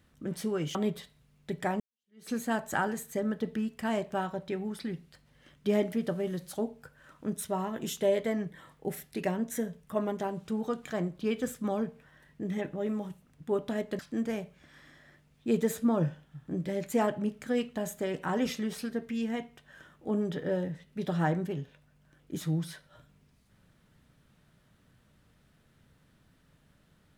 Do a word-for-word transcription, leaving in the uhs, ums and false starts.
Und so ist nicht der ganze Schlüsselsatz, alles zusammen dabei gehabt, waren die Hausleute. Die wollten wieder zurück. Und zwar ist der dann auf die ganze Kommandantur gerannt. Jedes Mal. Dann hat man immer, die Mutter hat den jedes Mal. Und dann hat sie halt mitgekriegt, dass der alle Schlüssel dabei hat und äh, wieder heim will. Ins Haus.